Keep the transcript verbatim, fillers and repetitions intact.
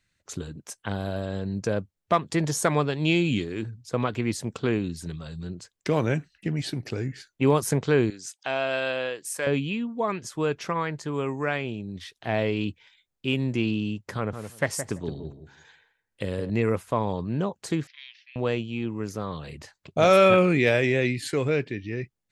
Excellent. And uh, bumped into someone that knew you, so I might give you some clues in a moment. Go on then, give me some clues. You want some clues? Uh, so you once were trying to arrange a indie kind of, kind of festival, festival. Uh, near a farm, not too far from where you reside. Oh, yeah, yeah, you saw her, did you?